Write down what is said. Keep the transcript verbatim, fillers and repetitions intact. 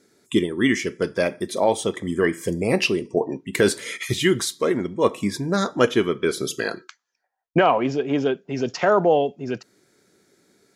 getting a readership, but that it's also can be very financially important because, as you explain in the book, he's not much of a businessman. No, he's a, he's a he's a terrible he's a